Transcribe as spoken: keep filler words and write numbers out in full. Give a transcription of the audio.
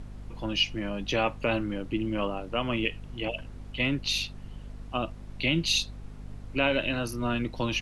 konuşmuyor, cevap vermiyor, bilmiyorlardı ama ya, ya genç a- gençler en azından hani konuş